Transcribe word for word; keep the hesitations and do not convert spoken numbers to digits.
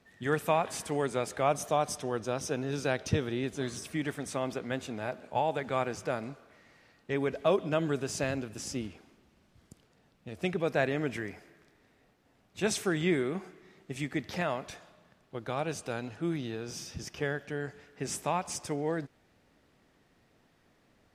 Your thoughts towards us, God's thoughts towards us, and his activity. There's a few different Psalms that mention that. All that God has done, it would outnumber the sand of the sea. You know, think about that imagery. Just for you, if you could count what God has done, who he is, his character, his thoughts toward